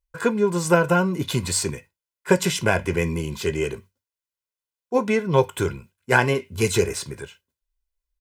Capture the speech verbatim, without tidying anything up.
takım yıldızlardan ikincisini, kaçış merdivenini inceleyelim. Bu bir noktürn, yani gece resmidir.